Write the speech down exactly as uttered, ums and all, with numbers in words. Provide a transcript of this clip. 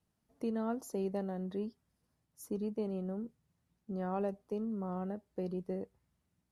சினத்தினால் செய்த நன்றி சிறிதெனினும் ஞாலத்தின் மானப் பெரிது.